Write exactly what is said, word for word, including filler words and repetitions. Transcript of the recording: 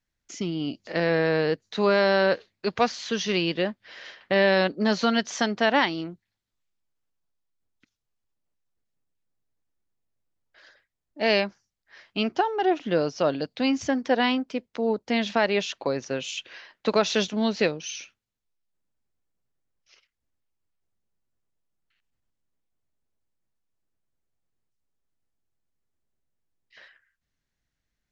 Sim, eh, tu, eh, eu posso sugerir eh, na zona de Santarém. É, então maravilhoso. Olha, tu em Santarém, tipo, tens várias coisas. Tu gostas de museus?